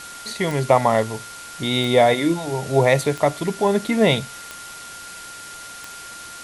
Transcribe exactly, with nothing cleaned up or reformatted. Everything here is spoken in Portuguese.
os filmes da Marvel. E aí o, o resto vai ficar tudo pro ano que vem.